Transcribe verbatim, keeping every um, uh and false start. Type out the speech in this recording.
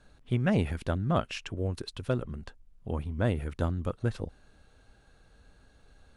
He may have done much towards its development, or he may have done but little.